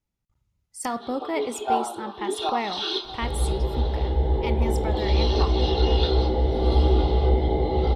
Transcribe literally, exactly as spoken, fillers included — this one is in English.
Salpoca is based on Pasquale "Patsy" Fuca and his brother Anton.